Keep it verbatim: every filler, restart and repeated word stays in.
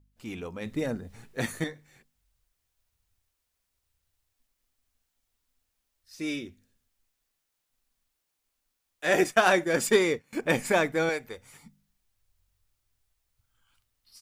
Kilo, ¿me entiendes? Sí, exacto, sí, exactamente.